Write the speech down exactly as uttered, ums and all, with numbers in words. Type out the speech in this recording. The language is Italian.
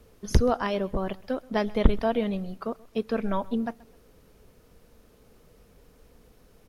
al suo aeroporto dal territorio nemico e tornò in battaglia.